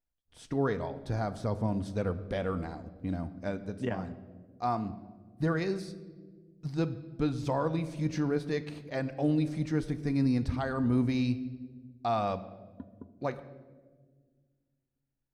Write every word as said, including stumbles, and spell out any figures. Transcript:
story at all to have cell phones that are better now. You know, uh, that's yeah. fine. Um, there is the bizarrely futuristic and only futuristic thing in the entire movie, uh, like